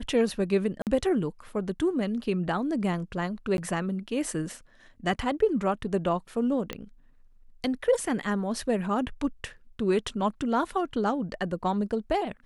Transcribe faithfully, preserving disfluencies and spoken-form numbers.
Watchers were given a better look, for the two men came down the gangplank to examine cases that had been brought to the dock for loading. And Chris and Amos were hard put to it not to laugh out loud at the comical pair.